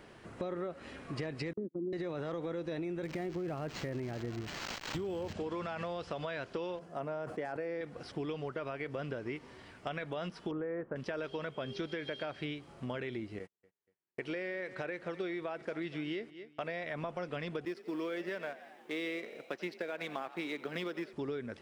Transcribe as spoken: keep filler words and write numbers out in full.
પર જ્યારે જે સમયે જે વધારો કર્યો તો એની અંદર ક્યાંય કોઈ રાહત છે નહીં આજે બી. જુઓ, કોરોનાનો સમય હતો અને ત્યારે સ્કૂલો મોટા ભાગે બંધ હતી અને બંધ સ્કૂલે સંચાલકોને પંચોતેર ટકા ફી મળેલી છે. એટલે ખરેખર તો એવી વાત કરવી જોઈએ. અને એમાં પણ ઘણી બધી સ્કૂલોએ છે ને એ પચીસ ટકાની માફી એ ઘણી બધી સ્કૂલોએ નથી.